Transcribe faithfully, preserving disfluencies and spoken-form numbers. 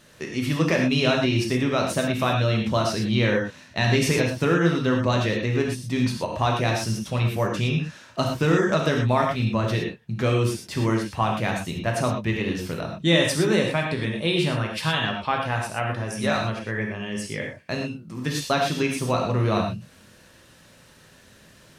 If you look at MeUndies, they do about seventy-five million plus a year, and they say a third of their budget, they've been doing podcasts since twenty fourteen, a third of their marketing budget goes towards podcasting. That's how big it is for them. Yeah, it's really effective. In Asia, like China, podcast advertising yeah. is much bigger than it is here. And this actually leads to what? What are we on?